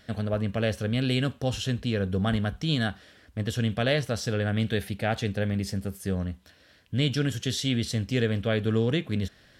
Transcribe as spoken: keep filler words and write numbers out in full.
Quando vado in palestra e mi alleno, posso sentire domani mattina, mentre sono in palestra, se l'allenamento è efficace in termini di sensazioni. Nei giorni successivi sentire eventuali dolori, quindi